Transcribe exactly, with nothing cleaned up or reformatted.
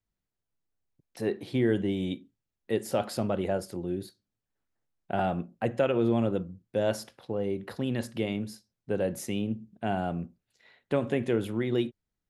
to hear the "it sucks, somebody has to lose." Um, I thought it was one of the best played, cleanest games that I'd seen. Um, don't think there was really